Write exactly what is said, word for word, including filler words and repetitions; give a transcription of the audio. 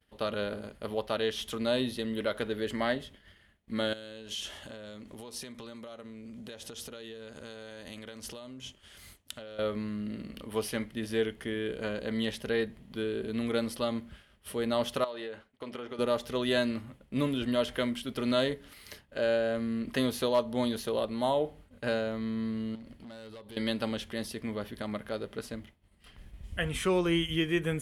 voltar a, a voltar a estes torneios e a melhorar cada vez mais, mas uh, vou sempre lembrar-me desta estreia uh, em Grand Slams. Um, vou sempre dizer que uh, a minha estreia de, num Grand Slam foi na Austrália contra o jogador australiano num dos melhores campos do torneio. Um, tem o seu lado bom e o seu lado mau, um, mas obviamente é uma experiência que me vai ficar marcada para sempre. And surely you didn't